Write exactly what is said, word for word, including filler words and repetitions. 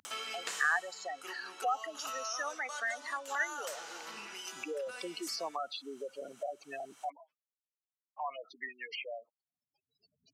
and Addison. Welcome to the show, my friend. How are you? Good. Thank you so much, Lisa, for inviting me. I'm honored to be in your show.